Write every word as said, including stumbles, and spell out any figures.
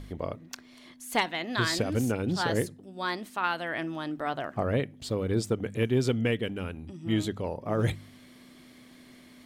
about? Seven nuns. Seven nuns, plus right. one father and one brother. All right. So it is the it is a mega nun mm-hmm. musical. All right.